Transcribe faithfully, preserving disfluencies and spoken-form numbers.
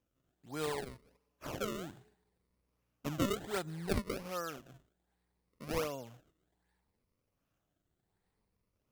will hold. And those who have never heard will